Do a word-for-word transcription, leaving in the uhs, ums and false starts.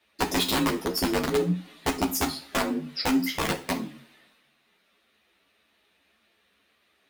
Die Steinwurzelzusammenhang bietet sich ein Schrumpfschlauch an.